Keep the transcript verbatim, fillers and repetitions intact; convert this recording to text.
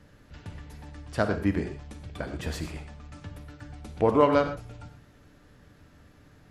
Chávez vive, la lucha sigue. Por no hablar